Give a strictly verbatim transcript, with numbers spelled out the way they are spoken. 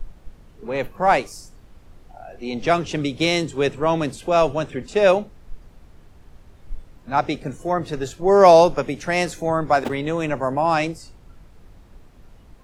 the way of Christ. Uh, the injunction begins with Romans twelve, one through two. Not be conformed to this world, but be transformed by the renewing of our minds,